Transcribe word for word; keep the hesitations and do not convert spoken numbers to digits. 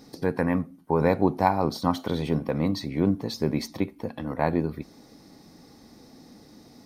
Pretenem poder votar als nostres ajuntaments i juntes de districte en horari d'oficina.